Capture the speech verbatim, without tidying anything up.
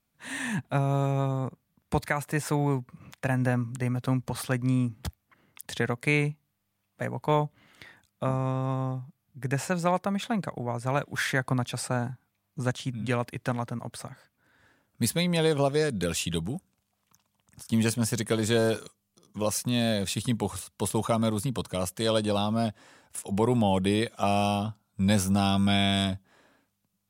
Uh, podcasty jsou trendem, dejme tomu poslední tři roky, pejvoko. Uh, kde se vzala ta myšlenka u vás? Ale už jako na čase začít hmm. dělat i tenhle ten obsah. My jsme ji měli v hlavě delší dobu, s tím, že jsme si říkali, že vlastně všichni posloucháme různý podcasty, ale děláme v oboru módy a neznáme